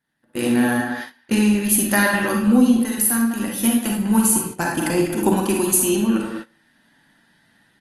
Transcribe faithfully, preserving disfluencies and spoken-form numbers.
pena eh, visitarlo, es muy interesante y la gente es muy simpática y como que coincidimos los